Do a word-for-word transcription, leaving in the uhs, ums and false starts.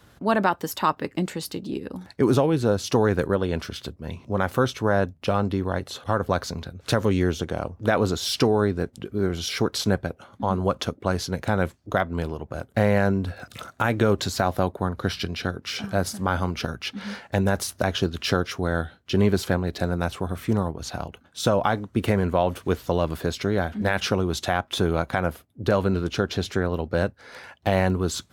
What about this topic interested you? It was always a story that really interested me. When I first read John D. Wright's Heart of Lexington several years ago, that was a story that there was a short snippet on what took place, and it kind of grabbed me a little bit. And I go to South Elkhorn Christian Church. That's my home church. Mm-hmm. And that's actually the church where Geneva's family attended, and that's where her funeral was held. So I became involved with the love of history. I mm-hmm. naturally was tapped to uh, kind of delve into the church history a little bit, and was